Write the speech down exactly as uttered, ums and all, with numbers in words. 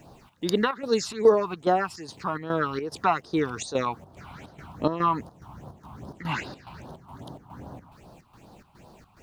You can definitely see where all the gas is primarily. It's back here, so... Um...